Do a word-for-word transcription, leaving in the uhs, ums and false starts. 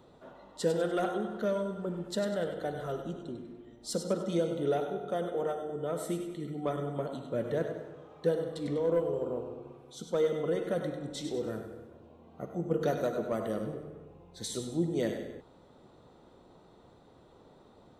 Janganlah engkau mencanangkan hal itu, seperti yang dilakukan orang munafik di rumah-rumah ibadat dan di lorong-lorong, supaya mereka dipuji orang. Aku berkata kepadamu, sesungguhnya